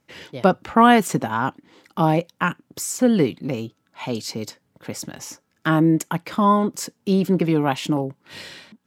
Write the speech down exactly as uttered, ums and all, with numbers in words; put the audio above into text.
Yeah. But prior to that, I absolutely hated Christmas. And I can't even give you a rational